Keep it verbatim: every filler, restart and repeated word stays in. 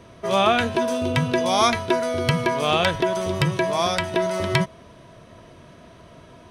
Waheguru Waheguru Waheguru Waheguru.